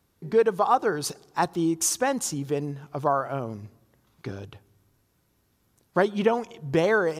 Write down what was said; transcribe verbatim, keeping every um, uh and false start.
the good of others at the expense even of our own good. Right? You don't bear